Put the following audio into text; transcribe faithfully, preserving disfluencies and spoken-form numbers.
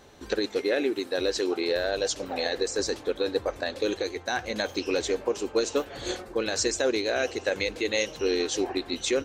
territorial y brindar la seguridad a las comunidades de este sector del departamento del Caquetá, en articulación, por supuesto, con la Sexta Brigada, que también tiene dentro de su jurisdicción